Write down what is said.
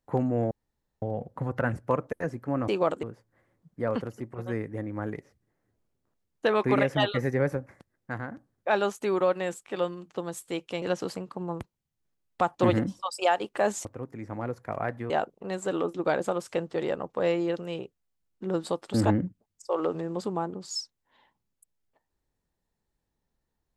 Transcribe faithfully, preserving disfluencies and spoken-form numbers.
como, como transporte, así como Sí, gordi. nosotros y a otros tipos de, de animales. Se me ¿Tú ocurre dirías que a como que los, se lleva eso? Ajá. a los tiburones que los domestiquen y las usen como patrullas Ujú. oceánicas, Nosotros utilizamos a los caballos. ya es de los lugares a los que en teoría no puede ir ni los otros animales Ujú. o los mismos humanos.